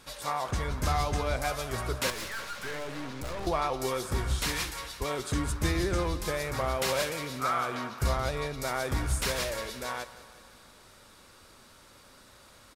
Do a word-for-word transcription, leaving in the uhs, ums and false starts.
Talking about what happened yesterday. Girl, you know I wasn't shit, but you still came my way. Now you crying, now you sad, now